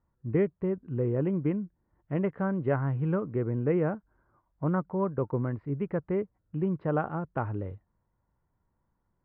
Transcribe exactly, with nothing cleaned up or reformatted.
Date ᱛᱮᱫ ᱞᱟᱹᱭ ᱟᱹᱞᱤᱧ ᱵᱤᱱ, ᱮᱸᱰᱮᱠᱷᱟᱱ ᱡᱟᱦᱟᱸ ᱦᱤᱞᱳᱜ ᱜᱮᱵᱤᱱ ᱞᱟᱹᱭᱟ ᱚᱱᱟ ᱠᱚ ᱰᱚᱠᱩᱢᱮᱱᱴᱥ ᱤᱫᱤ ᱠᱟᱛᱮ ᱞᱤᱧ ᱪᱟᱞᱟᱜᱼᱟ ᱛᱟᱦᱞᱮ᱾